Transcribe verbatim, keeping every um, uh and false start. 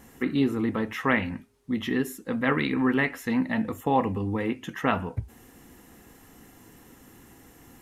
very easily by train, which is a very relaxing and affordable way to travel.